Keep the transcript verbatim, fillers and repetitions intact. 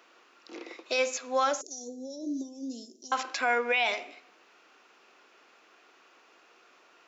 It was a warm morning after rain.